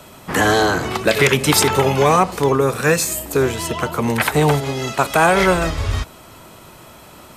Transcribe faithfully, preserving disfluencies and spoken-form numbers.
L'apéritif, c'est pour moi. Pour le reste, je sais pas comment on fait. On partage.